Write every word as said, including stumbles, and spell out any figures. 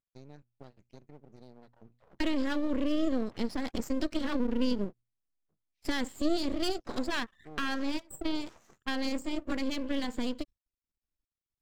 Pero es aburrido, o sea, siento que es aburrido. O sea, sí, es rico. O sea, a veces, a veces, por ejemplo, el asadito